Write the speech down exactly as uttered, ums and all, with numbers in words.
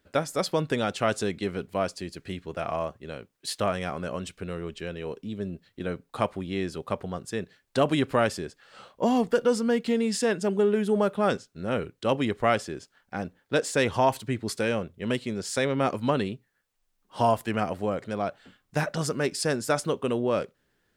That's that's one thing I try to give advice to to people that are, you know, starting out on their entrepreneurial journey, or even, you know, couple years or couple months in. Double your prices. Oh, that doesn't make any sense. I'm going to lose all my clients. No, double your prices. And let's say half the people stay on. You're making the same amount of money, half the amount of work. And they're like, that doesn't make sense. That's not going to work.